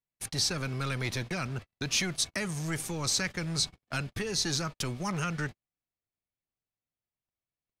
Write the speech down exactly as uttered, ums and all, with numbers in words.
fifty-seven millimeter gun that shoots every four seconds and pierces up to one hundred